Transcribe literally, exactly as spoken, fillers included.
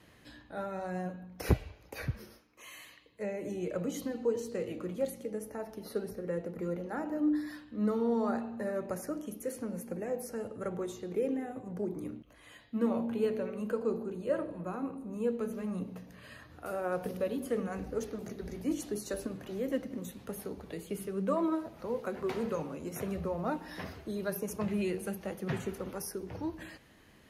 И обычная почта, и курьерские доставки, все доставляют априори на дом, но посылки, естественно, доставляются в рабочее время, в будни. Но при этом никакой курьер вам не позвонит предварительно, для того, чтобы предупредить, что сейчас он приедет и принесет посылку. То есть, если вы дома, то как бы вы дома. Если не дома, и вас не смогли застать и вручить вам посылку,